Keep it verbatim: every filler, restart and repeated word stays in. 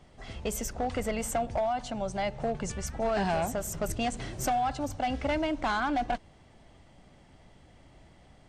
Esses cookies, eles são ótimos, né? Cookies, biscoitos, uhum. essas rosquinhas, são ótimos para incrementar, né? Pra